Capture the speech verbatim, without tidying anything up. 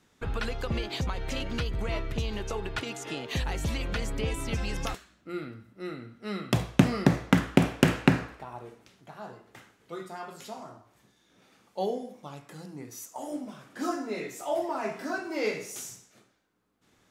My picnic, grab pen to throw the pigskin. I slick wrist, dead serious about. Mm, mm, mm, mm. Got it, got it. Three times a charm. Oh my goodness. Oh my goodness. Oh my goodness.